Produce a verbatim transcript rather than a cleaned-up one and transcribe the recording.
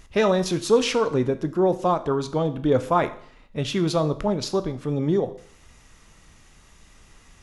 Hale answered so shortly that the girl thought there was going to be a fight, and she was on the point of slipping from the mule.